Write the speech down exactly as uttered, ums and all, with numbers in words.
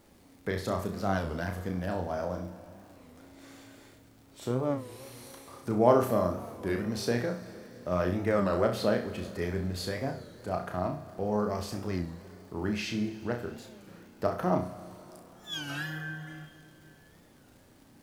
based off the design of an African nail violin. So, uh, the Waterphone, David Misega. Uh, you can go on my website, which is david misega dot com, or uh, simply rishi records dot com.